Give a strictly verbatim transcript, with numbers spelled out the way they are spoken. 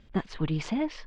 That's what he says.